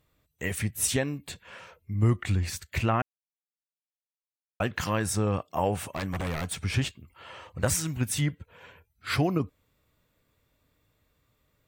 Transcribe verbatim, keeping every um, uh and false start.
effizient, möglichst klein Schaltkreise auf ein Material zu beschichten. Und das ist im Prinzip schon eine